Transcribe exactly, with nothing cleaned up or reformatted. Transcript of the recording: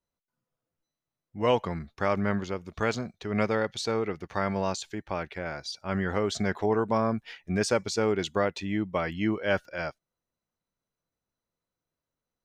Welcome, proud members of the present, to another episode of the Primalosophy Podcast. I'm your host, Nick Holderbaum, and this episode is brought to you by U F F.